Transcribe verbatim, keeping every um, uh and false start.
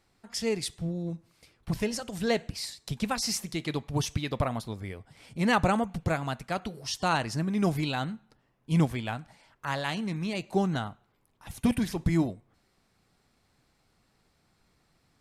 ξέρεις, που, που θέλεις να το βλέπεις. Και εκεί βασίστηκε και το πώς πήγε το πράγμα στο δύο. Είναι ένα πράγμα που πραγματικά το γουστάρεις. Ναι, μην είναι ο βίλαν, είναι ο βίλαν, αλλά είναι μια εικόνα αυτού του ηθοποιού